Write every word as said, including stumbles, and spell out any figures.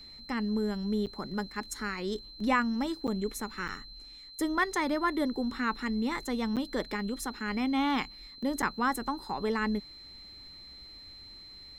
การเมืองมีผลบังคับใช้ยังไม่ควรยุบสภาจึงมั่นใจได้ว่าเดือนกุมภาพันธ์เนี้ยจะยังไม่เกิดการยุบสภาแน่ๆเนื่องจากว่าจะต้องขอเวลาหนึ่ง